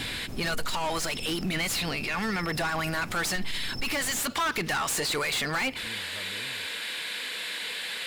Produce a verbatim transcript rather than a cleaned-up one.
you know, the call was like eight minutes. You're like, I don't remember dialing that person, because it's the pocket dial situation, right?